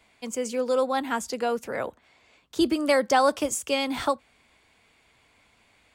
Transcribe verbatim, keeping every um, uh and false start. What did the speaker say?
experiences your little one has to go through. Keeping their delicate skin helps